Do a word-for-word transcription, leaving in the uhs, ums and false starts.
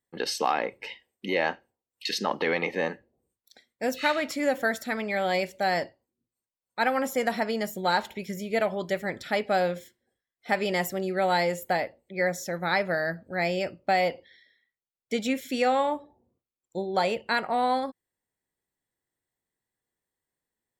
just like, yeah, just not do anything. It was probably, too, the first time in your life that, I don't want to say the heaviness left, because you get a whole different type of heaviness when you realize that you're a survivor, right? But did you feel light at all?